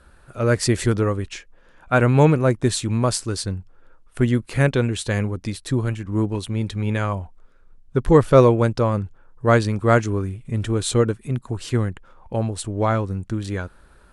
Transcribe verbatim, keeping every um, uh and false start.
Alexei Fyodorovich, at a moment like this you must listen, for you can't understand what these two hundred rubles mean to me now. The poor fellow went on, rising gradually into a sort of incoherent, almost wild enthusiasm.